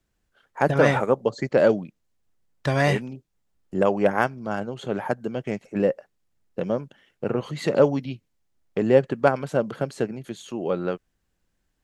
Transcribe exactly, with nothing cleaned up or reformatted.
حتى لو تمام. حاجات بسيطة قوي. تمام. فاهمني؟ لو يا عم هنوصل لحد مكنة حلاقة، تمام، الرخيصة قوي دي، اللي هي بتتباع مثلا بخمسة جنيه في السوق، ولا